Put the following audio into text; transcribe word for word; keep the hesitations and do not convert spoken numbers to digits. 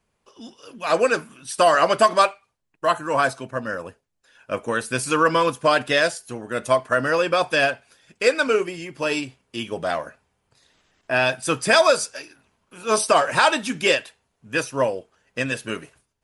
I want to start. I want to talk about Rock and Roll High School primarily. Of course, this is a Ramones podcast, so we're going to talk primarily about that. In the movie, you play Eagle Bauer. Uh, so tell us, let's start. How did you get this role in this movie?